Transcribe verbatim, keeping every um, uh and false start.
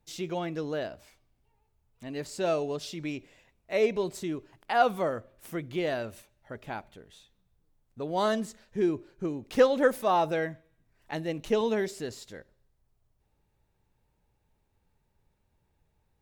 is she going to live? And if so, will she be able to ever forgive her captors? The ones who, who killed her father and then killed her sister.